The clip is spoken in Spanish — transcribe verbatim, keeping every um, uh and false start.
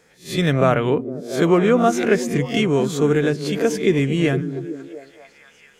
Sin embargo, se volvió más restrictivo sobre las chicas que debían